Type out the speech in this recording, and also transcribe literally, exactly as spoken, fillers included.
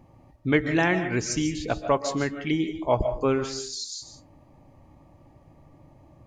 Midland receives approximately of per